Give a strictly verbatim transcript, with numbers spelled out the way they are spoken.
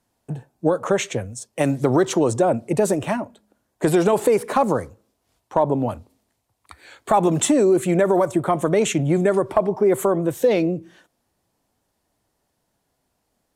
weren't Christians and the ritual is done, it doesn't count because there's no faith covering. Problem one. Problem two, if you never went through confirmation, you've never publicly affirmed the thing